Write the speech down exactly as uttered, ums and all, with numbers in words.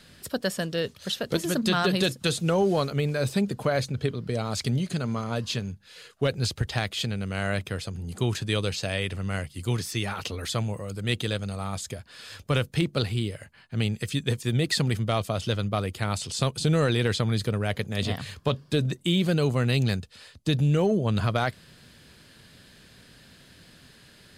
Let's put this into perspective. This but, is a man d- d- d- does no one, I mean, I think the question that people will be asking, you can imagine witness protection in America or something. You go to the other side of America, you go to Seattle or somewhere, or they make you live in Alaska. But if people here, I mean, if you, if they make somebody from Belfast live in Ballycastle, some, sooner or later somebody's going to recognise you. Yeah. But did, even over in England, did no one have access